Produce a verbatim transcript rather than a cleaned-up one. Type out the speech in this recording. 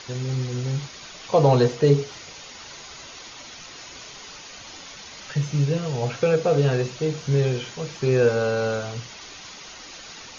Je crois dans les States. Précisément, je connais pas bien les States, mais je crois que c'est... euh,